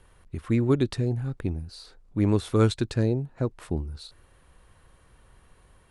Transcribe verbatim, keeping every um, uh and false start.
If we would attain happiness, we must first attain helpfulness.